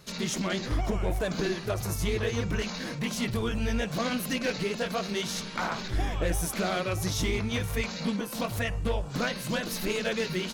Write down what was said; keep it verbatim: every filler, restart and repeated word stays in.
Ich mein, guck auf dein Bild, das ist jeder ihr Blick. Dich hier dulden in Advance, Digga, geht einfach nicht. Ah, es ist klar, dass ich jeden hier fick. Du bist zwar fett, doch bleibst Raps Federgewicht.